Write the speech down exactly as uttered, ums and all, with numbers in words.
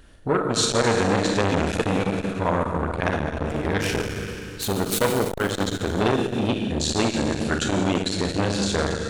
Work was started the next day on fitting up the car or cabin of the airship so that several persons could live, eat, and sleep in it for two weeks if necessary.